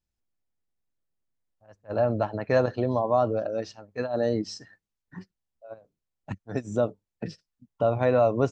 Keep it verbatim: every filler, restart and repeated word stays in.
يا سلام، ده احنا كده داخلين مع بعض بقى يا باشا، احنا كده هنعيش. بالظبط. طب حلو أوي. بص